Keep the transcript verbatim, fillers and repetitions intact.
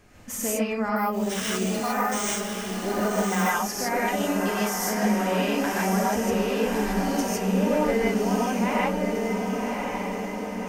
Same problem with the mouse scratching. It's annoying. I want to